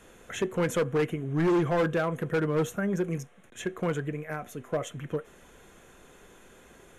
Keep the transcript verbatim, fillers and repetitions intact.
shitcoins start breaking really hard down compared to most things, it means shitcoins are getting absolutely crushed and people are